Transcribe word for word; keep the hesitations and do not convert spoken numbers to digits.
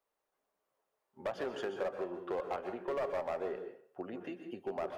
Va ser un centre productor agrícola, ramader, polític i comercial.